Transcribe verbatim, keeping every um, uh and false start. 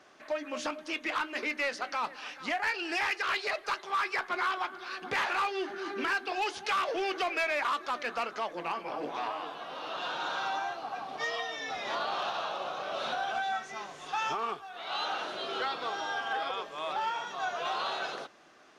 कोई मुसम्मती बयान नहीं दे सका। ये ले जाइए तकवा ये बनावट बहराऊं, मैं तो उसका हूं जो मेरे आका के दर का गुलाम होगा। हाँ